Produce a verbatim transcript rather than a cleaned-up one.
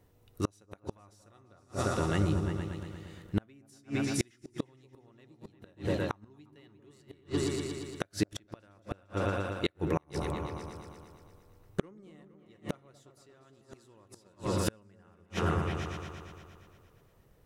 Zase taková sranda to není. Navíc, když u toho nikoho nevidíte a mluvíte jen dosti, tak si připadáte jako blázen. Pro mě je tahle sociální izolace velmi náročná.